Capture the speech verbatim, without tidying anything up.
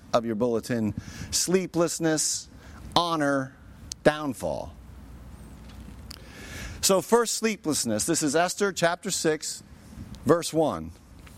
of your bulletin, sleeplessness, honor, downfall. So first, sleeplessness. This is Esther chapter six, verse one.